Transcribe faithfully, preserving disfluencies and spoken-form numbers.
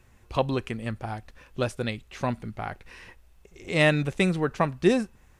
Republican impact, less than a Trump impact. And the things where Trump did